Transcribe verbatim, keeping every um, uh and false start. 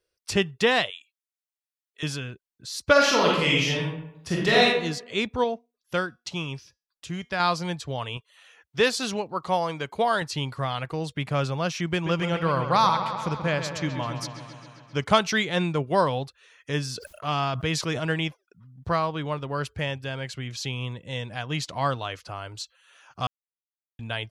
Today is a special occasion. Today is April thirteenth, two thousand twenty. This is what we're calling the Quarantine Chronicles, because unless you've been living under a rock for the past two months, the country and the world is uh, basically underneath probably one of the worst pandemics we've seen in at least our lifetimes. Uh,